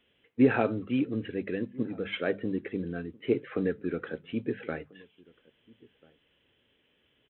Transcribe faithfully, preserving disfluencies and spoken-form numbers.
Wir haben die unsere Grenzen überschreitende Kriminalität von der Bürokratie befreit.